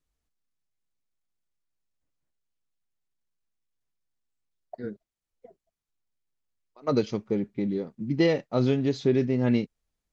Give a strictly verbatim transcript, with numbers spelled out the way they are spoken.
Evet. Bana da çok garip geliyor. Bir de az önce söylediğin hani